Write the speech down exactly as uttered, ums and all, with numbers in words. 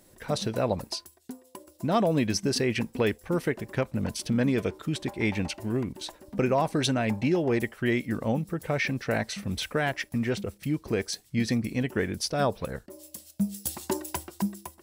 percussive elements. Not only does this agent play perfect accompaniments to many of Acoustic Agent's grooves, but it offers an ideal way to create your own percussion tracks from scratch in just a few clicks using the integrated Style Player.